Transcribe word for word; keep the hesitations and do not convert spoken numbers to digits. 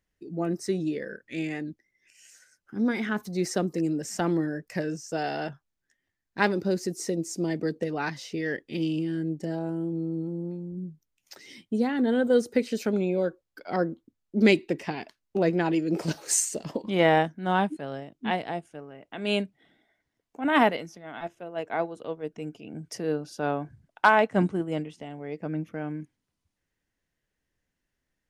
once a year, and I might have to do something in the summer because uh, I haven't posted since my birthday last year, and um, yeah, none of those pictures from New York are make the cut, like not even close. So yeah, no, I feel it. I I feel it. I mean, when I had an Instagram, I feel like I was overthinking too. So I completely understand where you're coming from.